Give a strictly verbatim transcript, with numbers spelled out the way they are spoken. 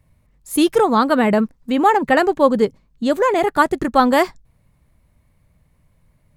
சீக்கிரம் வாங்க மேடம், விமானம் கிளம்ப போகுது. எவ்ளோ நேரம் காத்துட்டு இருப்பாங்க?